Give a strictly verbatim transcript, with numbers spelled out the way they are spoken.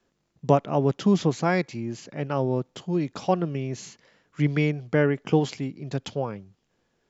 But our two societies and our two economies remain very closely intertwined.